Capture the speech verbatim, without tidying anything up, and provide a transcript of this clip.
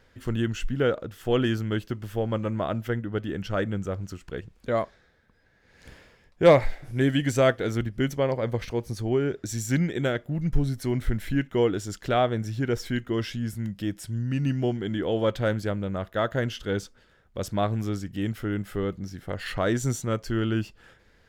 von jedem Spieler vorlesen möchte, bevor man dann mal anfängt, über die entscheidenden Sachen zu sprechen. Ja. Ja, nee, wie gesagt, also die Bills waren auch einfach strotzenshohl. Sie sind in einer guten Position für ein Field Goal. Es ist klar, wenn sie hier das Field Goal schießen, geht's Minimum in die Overtime. Sie haben danach gar keinen Stress. Was machen sie? Sie gehen für den vierten. Sie verscheißen es natürlich.